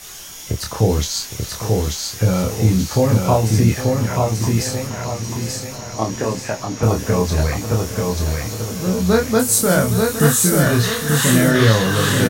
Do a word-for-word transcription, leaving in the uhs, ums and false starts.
its course, its course uh, in foreign uh, policy, in foreign policy, until until it goes away, until it goes away. Let, let's uh, let, let's pursue this scenario a little bit.